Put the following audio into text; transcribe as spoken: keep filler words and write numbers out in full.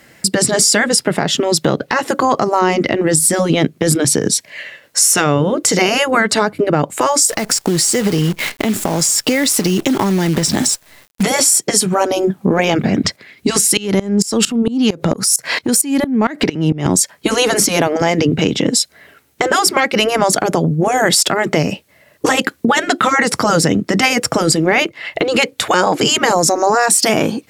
Business service professionals build ethical, aligned, and resilient businesses. So today we're talking about false exclusivity and false scarcity in online business. This is running rampant. You'll see it in social media posts. You'll see it in marketing emails. You'll even see it on landing pages. And those marketing emails are the worst, aren't they? Like when the card is closing, the day it's closing, right? And you get twelve emails on the last day.